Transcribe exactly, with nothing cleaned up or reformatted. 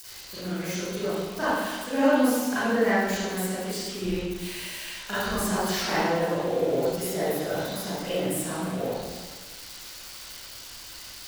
sjuttioåtta. För då hade den här personen säkert skrivit att hon satt själv och åt istället för att hon satt ensam och åt.